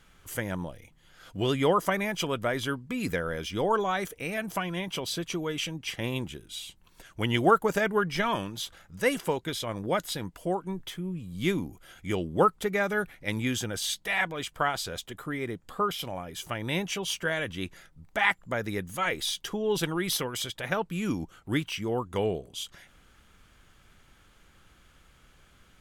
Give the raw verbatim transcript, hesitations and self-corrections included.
family. Will your financial advisor be there as your life and financial situation changes? When you work with Edward Jones, they focus on what's important to you. You'll work together and use an established process to create a personalized financial strategy backed by the advice, tools, and resources to help you reach your goals.